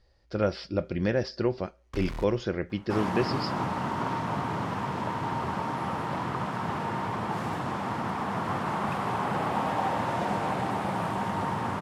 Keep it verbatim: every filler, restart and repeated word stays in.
Tras la primera estrofa, el coro se repite dos veces.